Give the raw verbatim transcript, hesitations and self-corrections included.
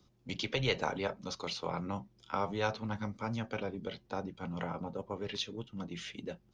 Wikipedia Italia, lo scorso anno, ha avviato una campagna per la libertà di panorama dopo aver ricevuto una diffida.